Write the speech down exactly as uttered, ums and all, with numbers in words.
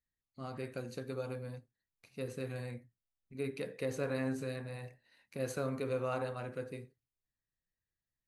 वहाँ के कल्चर के बारे में कि कैसे रहें, कि कै- कैसा रहन सहन है, कैसा उनके व्यवहार है हमारे प्रति।